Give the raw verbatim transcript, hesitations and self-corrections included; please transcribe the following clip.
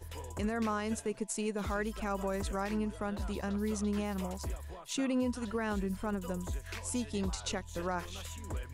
In their minds, they could see the hardy cowboys riding in front of the unreasoning animals, shooting into the ground in front of them, seeking to check the rush.